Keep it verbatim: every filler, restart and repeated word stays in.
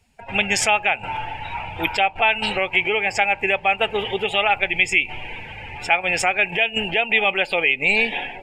Menyesalkan ucapan Rocky Gerung yang sangat tidak pantas untuk seorang akademisi. Sangat menyesalkan. Dan jam lima belas sore ini